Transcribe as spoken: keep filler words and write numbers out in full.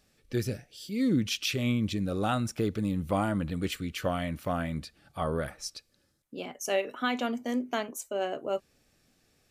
There's a huge change in the landscape and the environment in which we try and find our rest. Yeah. So, hi, Jonathan. Thanks for welcoming.